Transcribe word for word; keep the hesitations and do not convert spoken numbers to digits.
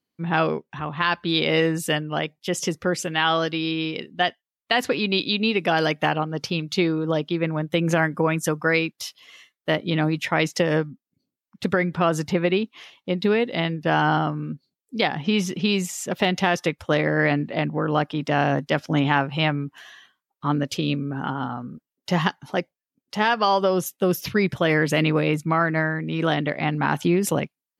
how how happy he is and like just his personality. That that's what you need. You need a guy like that on the team too. Like even when things aren't going so great, that you know he tries to to bring positivity into it. And um, yeah, he's he's a fantastic player, and and we're lucky to definitely have him on the team. Um, to ha- like to have all those those three players, anyways, Marner, Nylander, and Matthews, like.